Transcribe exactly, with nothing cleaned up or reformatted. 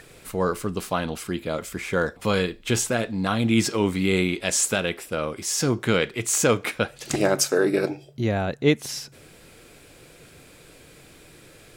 for for the final Freakout for sure. But just that nineties O V A aesthetic though is so good. It's so good. Yeah, it's very good. Yeah, it's